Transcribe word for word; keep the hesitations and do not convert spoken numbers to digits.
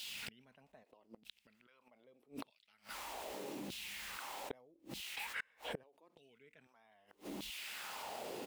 นี้มาตั้งแต่ตอนมันมันเริ่มมันเริ่มเพิ่งก่อตั้งแล้วแล้วก็โตด้วยกันมา